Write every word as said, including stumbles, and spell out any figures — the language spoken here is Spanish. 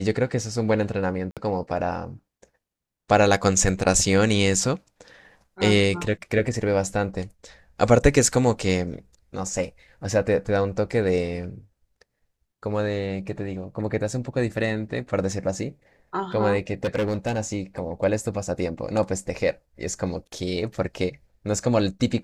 Y yo creo que eso es un buen entrenamiento como para, para la concentración y eso. Eh, Ajá. creo, que- creo que sirve bastante. Aparte que es como que, no sé, o sea, te, te da un toque de, como de, ¿qué te digo? Como que te hace un poco diferente, por decirlo así. Como Ajá. de que te preguntan así, como, ¿cuál es tu pasatiempo? No, pues tejer. Y es como, ¿qué? ¿Por qué? No es como el típico